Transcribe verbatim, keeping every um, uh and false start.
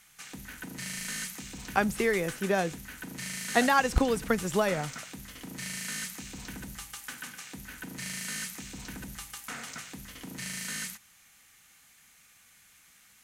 I'm serious, he does. And not as cool as Princess Leia.